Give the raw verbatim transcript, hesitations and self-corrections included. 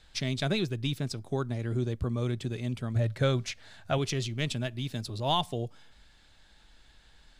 changed. I think it was the defensive coordinator who they promoted to the interim head coach, uh, which, as you mentioned, that defense was awful.